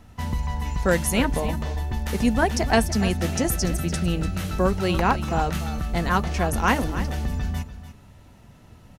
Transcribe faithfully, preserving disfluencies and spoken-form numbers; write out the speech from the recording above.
For example, if you'd like to estimate the distance between Berkeley Yacht Club and Alcatraz Island,